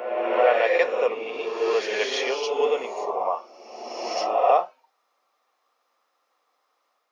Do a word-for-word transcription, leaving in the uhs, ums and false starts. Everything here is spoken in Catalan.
Durant aquest termini, les direccions poden informar, consultar